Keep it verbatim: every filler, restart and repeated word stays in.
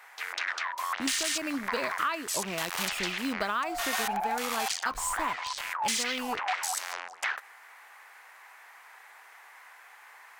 You start getting very, I, okay, I can't say you, but I start getting very, like, upset and very,